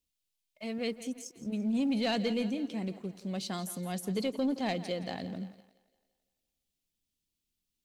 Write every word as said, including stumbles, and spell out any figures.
Evet, hiç niye mücadele edeyim ki hani kurtulma şansım varsa direkt onu tercih ederdim.